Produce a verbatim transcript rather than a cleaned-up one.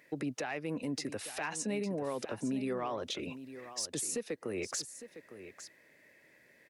We'll be diving into we'll be the diving fascinating into world the fascinating of meteorology, world of meteorology, specifically, specifically ex-